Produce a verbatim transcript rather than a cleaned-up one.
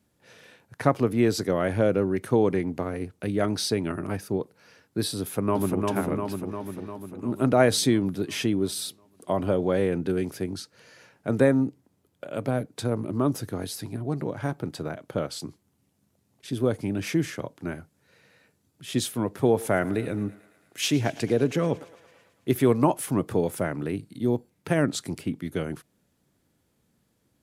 A couple of years ago, I heard a recording by a young singer, and I thought, this is a phenomenal talent. Phenomenal, phenomenal, phenomenal. And I assumed that she was on her way and doing things. And then about um, a month ago, I was thinking, I wonder what happened to that person. She's working in a shoe shop now. She's from a poor family, and she had to get a job. If you're not from a poor family, your parents can keep you going.